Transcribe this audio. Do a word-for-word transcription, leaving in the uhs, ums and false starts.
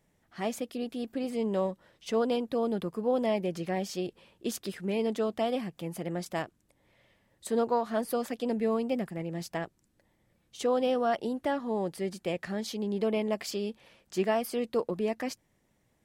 ハイセキュリティプリズンの少年棟の独房内で自害し、意識不明の状態で発見されました。その後、搬送先の病院で亡くなりました。少年はインターホンを通じて看守ににど連絡し、自害すると脅かし、